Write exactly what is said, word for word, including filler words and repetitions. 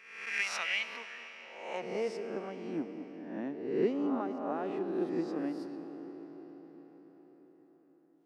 pensamento é desse tamanho, né? Bem mais baixo do que os pensamentos